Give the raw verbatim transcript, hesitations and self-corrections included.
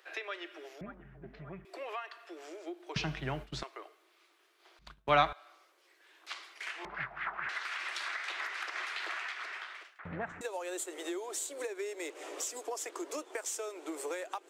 témoigner pour vous et qui vont convaincre pour vous vos prochains clients, tout simplement. Voilà. Merci d'avoir regardé cette vidéo. Si vous l'avez aimé, si vous pensez que d'autres personnes devraient apprendre